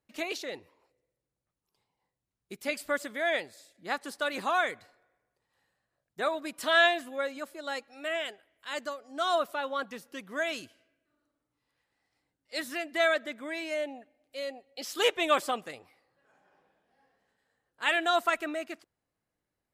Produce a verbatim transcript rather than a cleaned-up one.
Education. It takes perseverance. You have to study hard. There will be times where you'll feel like, man, I don't know if I want this degree. Isn't there a degree in, in, in sleeping or something? I don't know if I can make it.